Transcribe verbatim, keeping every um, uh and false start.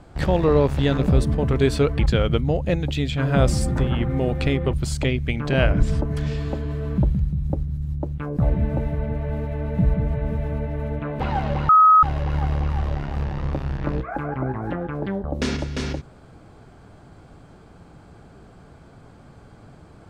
Color of Yennefer's portrait is her eater. The more energy she has, the more capable of escaping death.